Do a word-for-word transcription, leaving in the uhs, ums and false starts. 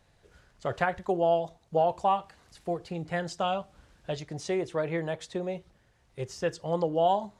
It's our tactical wall wall clock. It's fourteen ten style. As you can see, it's right here next to me. It sits on the wall.